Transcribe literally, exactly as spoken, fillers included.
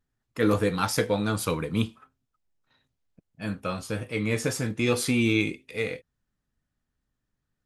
que los demás se pongan sobre mí. Entonces, en ese sentido, sí, eh,